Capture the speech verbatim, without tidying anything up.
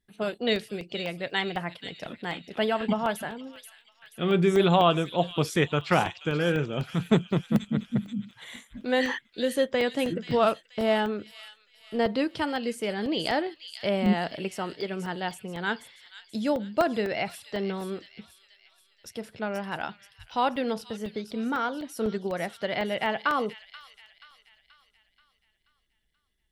för, nu för mycket regler. Nej, men det här kan jag inte göra. Nej, utan jag vill bara ha det så här. Ja, men du vill ha det opposite attract, eller är det så? Men Lucita, jag tänkte på eh, när du kanaliserar ner eh, liksom i de här läsningarna, jobbar du efter någon, ska jag förklara det här då? Har du någon specifik mall som du går efter, eller är allt